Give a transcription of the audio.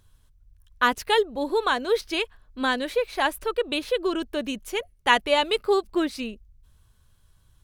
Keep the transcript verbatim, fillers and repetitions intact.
আজকাল বহু মানুষ যে মানসিক স্বাস্থ্যকে বেশি গুরুত্ব দিচ্ছেন তাতে আমি খুব খুশি।